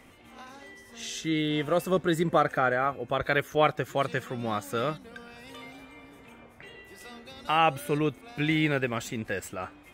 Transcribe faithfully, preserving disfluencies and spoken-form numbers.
Și vreau să vă prezint parcarea, o parcare foarte, foarte frumoasă. Absolut plină de mașini Tesla.